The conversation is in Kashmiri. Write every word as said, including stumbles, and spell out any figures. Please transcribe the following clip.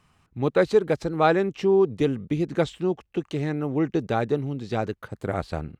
مُتٲثِر گژھَن والٮ۪ن چھُ دِل بِہِتھ گژھنُک تہٕ کینٛہَن وٕلٹہٕ دادٮ۪ن ہُنٛد زِیٛادٕ خطرٕ آسان۔